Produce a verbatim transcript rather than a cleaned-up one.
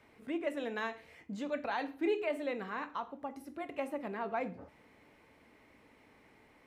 free कैसे लेना है, जियो का ट्रायल फ्री कैसे लेना है, आपको पार्टिसिपेट कैसे करना है गाइस